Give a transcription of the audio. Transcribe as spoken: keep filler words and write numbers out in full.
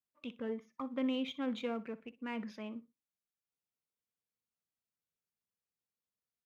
articles of the National Geographic magazine.